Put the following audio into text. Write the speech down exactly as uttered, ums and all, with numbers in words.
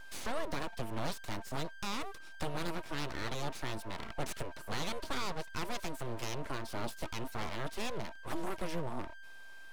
full adaptive noise cancelling, and the one-of-a-kind audio transmitter, which can plug and play with everything from game consoles to in-flight entertainment. What more could you want?